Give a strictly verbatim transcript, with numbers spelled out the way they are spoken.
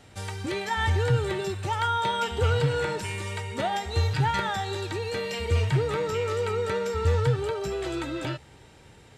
Bila dulu kau tulus menyintai diriku,